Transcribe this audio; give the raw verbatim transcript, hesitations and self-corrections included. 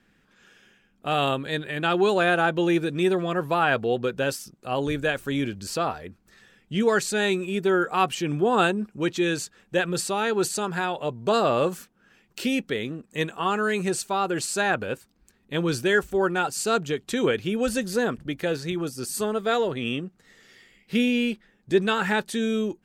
Um, and, and I will add, I believe that neither one are viable, but that's I'll leave that for you to decide. You are saying either option one, which is that Messiah was somehow above keeping and honoring his Father's Sabbath and was therefore not subject to it. He was exempt because he was the son of Elohim. He did not have to